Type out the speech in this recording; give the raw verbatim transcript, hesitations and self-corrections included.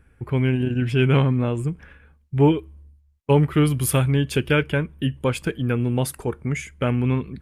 Bu konuyla ilgili bir şey demem lazım. Bu Tom Cruise bu sahneyi çekerken ilk başta inanılmaz korkmuş. Ben bunun